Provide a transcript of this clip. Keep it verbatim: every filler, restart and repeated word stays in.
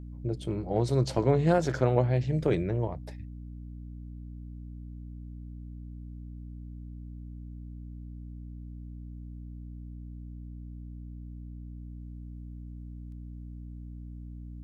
근데 좀 어느 정도 적응해야지 그런 걸 할 힘도 있는 것 같아.